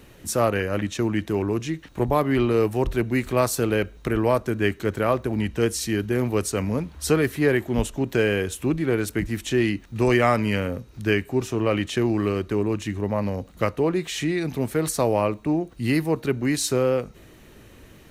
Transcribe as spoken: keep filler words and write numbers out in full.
a Liceului Teologic. Probabil vor trebui clasele preluate de către alte unități de învățământ, să le fie recunoscute studiile, respectiv cei doi ani de cursuri la Liceul Teologic Romano-Catolic și, într-un fel sau altul, ei vor trebui să